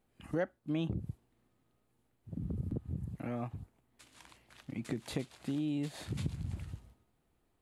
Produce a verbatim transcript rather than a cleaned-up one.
Rep me. Well, we could check these.